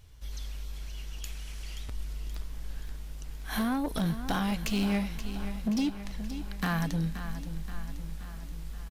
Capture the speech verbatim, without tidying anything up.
Haal een paar keer diep adem.